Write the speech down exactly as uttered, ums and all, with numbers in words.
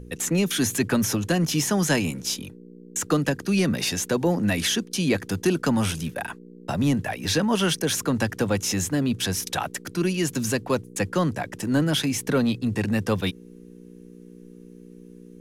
Nie wszyscy konsultanci są zajęci. Skontaktujemy się z Tobą najszybciej jak to tylko możliwe. Pamiętaj, że możesz też skontaktować się z nami przez czat, który jest w zakładce Kontakt na naszej stronie internetowej